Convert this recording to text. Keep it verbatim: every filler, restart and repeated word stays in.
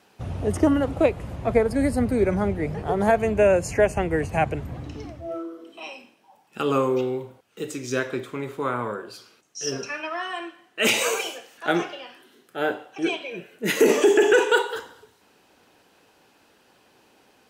It's coming up quick. Okay, let's go get some food. I'm hungry. I'm having the stress hungers happen. Hello. It's exactly twenty-four hours. So and time to run. I'm I'm, uh, I can't do it.